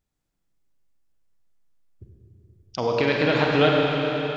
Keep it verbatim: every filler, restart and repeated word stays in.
هو كده كده لحد دلوقتي.